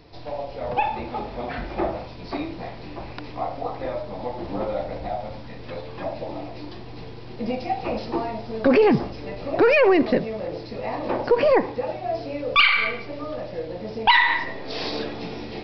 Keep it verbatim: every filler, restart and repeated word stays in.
Small shower taking the country province this evening. My forecast will look at where that could happen in just a couple of minutes. Detecting swine flu. Go get him. Go get her, Winston. Go get her. W S U is ready to monitor the disease.